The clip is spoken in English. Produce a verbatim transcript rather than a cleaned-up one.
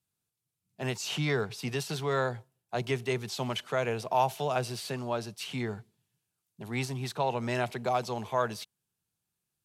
And it's here. See, this is where I give David so much credit. As awful as his sin was, it's here. The reason he's called a man after God's own heart is